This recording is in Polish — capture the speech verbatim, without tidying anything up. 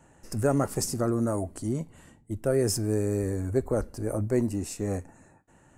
W ramach Festiwalu Nauki i to jest wykład, odbędzie się